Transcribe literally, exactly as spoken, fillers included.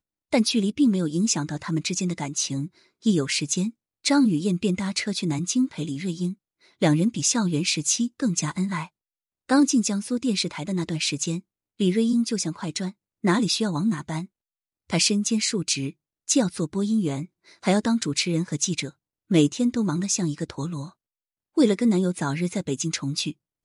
但距离并没有影响到他们之间的感情。一有时间，张雨燕便搭车去南京陪李瑞英，两人比校园时期更加恩爱。刚进江苏电视台的那段时间，李瑞英就像快砖，哪里需要往哪搬。她身兼数职，既要做播音员，还要当主持人和记者，每天都忙得像一个陀螺。为了跟男友早日在北京重聚，